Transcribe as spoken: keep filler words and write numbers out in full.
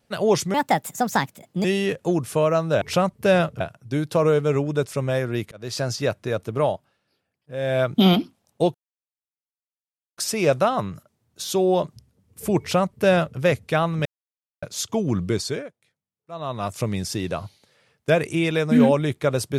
Årsmötet, som sagt. Ny, ny ordförande. Så att, eh, du tar över rodet från mig, Ulrika. Det känns jätte, jättebra. Eh, mm. Och sedan så fortsatte veckan med skolbesök, bland annat från min sida. Där Elin och jag mm. lyckades besöka